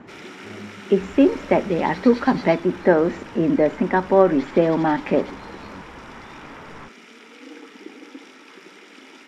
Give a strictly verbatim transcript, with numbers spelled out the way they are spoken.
It seems that there are two competitors in the Singapore resale market.